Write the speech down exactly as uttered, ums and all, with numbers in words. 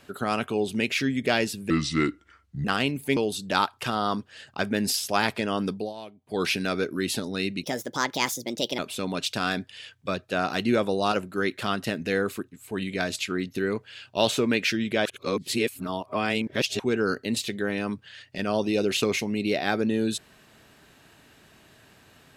Chronicles, make sure you guys visit nine fingers dot com. I've been slacking on the blog portion of it recently because the podcast has been taking up so much time, but uh, I do have a lot of great content there for, for you guys to read through. Also, make sure you guys go see if not I'm Twitter, Instagram, and all the other social media avenues.